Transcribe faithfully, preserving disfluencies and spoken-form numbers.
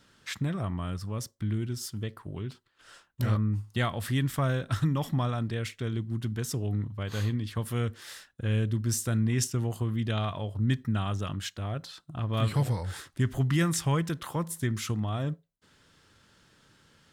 schneller mal sowas Blödes wegholt. Ja, ähm, ja auf jeden Fall nochmal an der Stelle gute Besserung weiterhin. Ich hoffe, äh, du bist dann nächste Woche wieder auch mit Nase am Start. Aber ich hoffe auch. Wir probieren es heute trotzdem schon mal.